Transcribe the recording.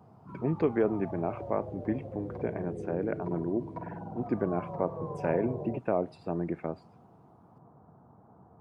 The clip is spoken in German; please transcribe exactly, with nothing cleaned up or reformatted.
Mitunter werden die benachbarten Bildpunkte einer Zeile analog und die benachbarten Zeilen digital zusammengefasst.